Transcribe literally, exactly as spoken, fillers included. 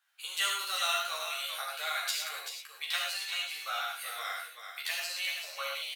हिन्जाव गोदान गावनि आगदा आथिंखौ बिथांजोनि बिमा एबा बिथांजोनि फंबायनि